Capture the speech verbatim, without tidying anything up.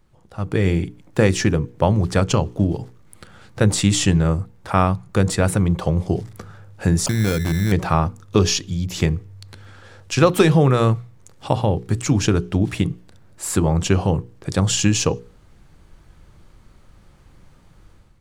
他被带去了保姆家照顾哦。但其实呢，他跟其他三名同伙狠心的凌虐他二十一天，直到最后呢，浩浩被注射了毒品，死亡之后才将尸首